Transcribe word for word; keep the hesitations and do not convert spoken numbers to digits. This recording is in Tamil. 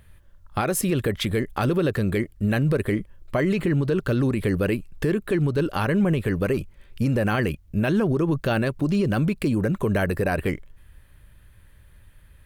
அரசியல் கட்சிகள், அலுவலகங்கள், நண்பர்கள், பள்ளிகள் முதல் கல்லூரிகள் வரை, தெருக்கள் முதல் அரண்மனைகள் வரை இந்த நாளை நல்ல உறவுக்கான புதிய நம்பிக்கையுடன் கொண்டாடுகிறார்கள்.